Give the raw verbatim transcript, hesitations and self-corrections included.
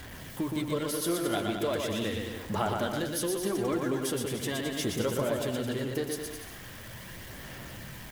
कोटी परस चड राबितो आशिल्ले भारतांतले चवथे व्हड लोकसंख्येचे आनी क्षेत्रफळाचे नदरेन तेच